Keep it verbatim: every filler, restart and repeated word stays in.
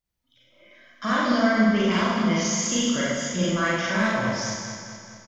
I learned the alchemist's secrets in my travels.